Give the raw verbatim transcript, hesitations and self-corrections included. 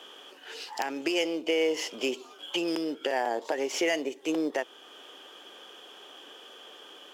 ambientes distintas, parecieran distintas